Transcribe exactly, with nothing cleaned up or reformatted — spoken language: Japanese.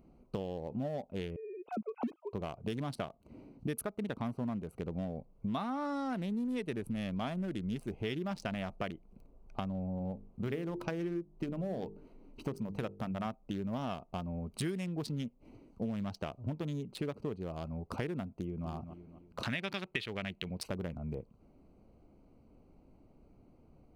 トも、えー、ことができました。で、使ってみた感想なんですけども、まあ、目に見えてですね、前のよりミス減りましたね、やっぱり。あのー、ブレードを変えるっていうのも一つの手だったんだなっていうのは、あのー、じゅうねん越しに思いました。本当に中学当時はあの変えるなんていうのは金がかかってしょうがないって思ってたぐらいなんで。